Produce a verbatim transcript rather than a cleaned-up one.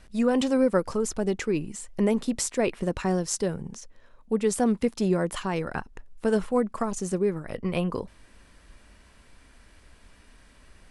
You enter the river close by the trees, and then keep straight for the pile of stones, which is some fifty yards higher up, for the ford crosses the river at an angle.